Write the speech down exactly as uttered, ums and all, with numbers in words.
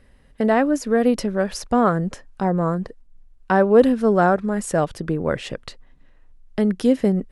And I was ready to respond, Armand. I would have allowed myself to be worshipped, and given